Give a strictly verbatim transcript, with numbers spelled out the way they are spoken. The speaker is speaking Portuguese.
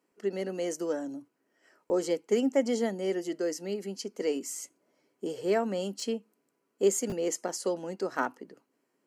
primeiro mês do ano. Hoje é trinta de janeiro de dois mil e vinte e três e realmente esse mês passou muito rápido.